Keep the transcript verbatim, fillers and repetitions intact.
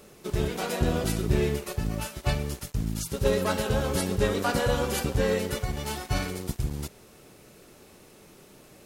Estudei maneirão, estudei. Estudei maneirão, estudei maneirão, estudei.